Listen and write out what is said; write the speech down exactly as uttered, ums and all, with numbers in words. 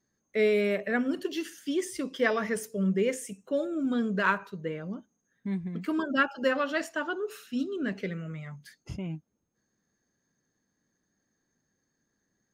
é, era muito difícil que ela respondesse com o mandato dela, uhum. porque o mandato dela já estava no fim naquele momento. Sim.